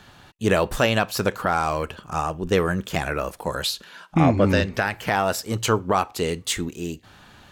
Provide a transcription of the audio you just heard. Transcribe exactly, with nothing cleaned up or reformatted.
you know, playing up to the crowd. Uh, they were in Canada, of course. Uh, mm-hmm. But then Don Callis interrupted to a